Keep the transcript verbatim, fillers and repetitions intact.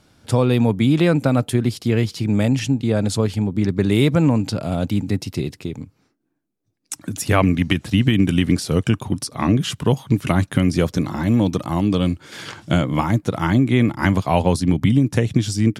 tolle Immobilie und dann natürlich die richtigen Menschen, die eine solche Immobilie beleben und äh, die Identität geben. Sie haben die Betriebe in der Living Circle kurz angesprochen. Vielleicht können Sie auf den einen oder anderen äh, weiter eingehen, einfach auch aus immobilientechnischer